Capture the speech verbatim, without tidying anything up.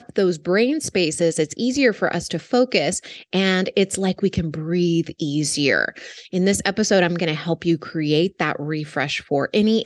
those brain spaces, it's easier for us to focus, and it's like we can breathe easier. In this episode, I'm going to help you create that refresh for any